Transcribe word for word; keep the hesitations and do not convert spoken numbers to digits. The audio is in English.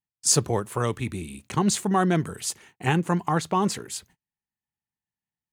Support for O P B comes from our members and from our sponsors.